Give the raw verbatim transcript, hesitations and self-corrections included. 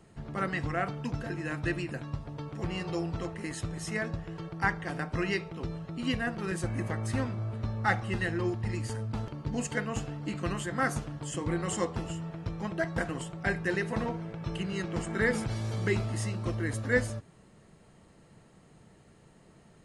para mejorar tu calidad de vida, poniendo un toque especial a cada proyecto y llenando de satisfacción a quienes lo utilizan. Búscanos y conoce más sobre nosotros. Contáctanos al teléfono quinientos tres, veinticinco treinta y tres